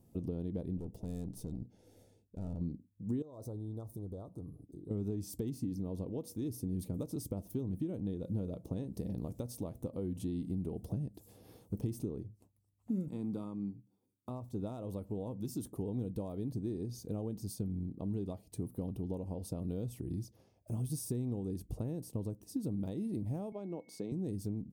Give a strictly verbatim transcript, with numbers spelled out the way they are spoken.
learning about indoor plants and um, realised I knew nothing about them or these species. And I was like, what's this? And he was going, that's a spathiphyllum. If you don't know that, know that plant, Dan, like that's like the O G indoor plant, the peace lily. Mm. And um, after that, I was like, well, oh, this is cool. I'm going to dive into this. And I went to some, I'm really lucky to have gone to a lot of wholesale nurseries. And I was just seeing all these plants and I was like, this is amazing. How have I not seen these? And